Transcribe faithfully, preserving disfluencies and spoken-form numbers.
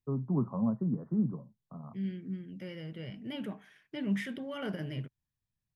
都肚疼了，这也是一种啊。嗯嗯，对对对，那种那种吃多了的那种。